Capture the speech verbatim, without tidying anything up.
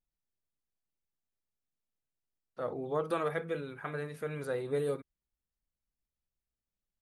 طب وبرضه انا بحب محمد هنيدي فيلم زي بيلي.